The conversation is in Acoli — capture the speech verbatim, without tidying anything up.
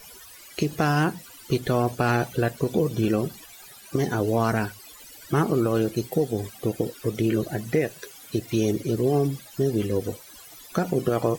ki par pi to pa latuk odilo me awora ma oloyo kikopo tuko odilo adek i piem i Rom me wi lobo ka odoko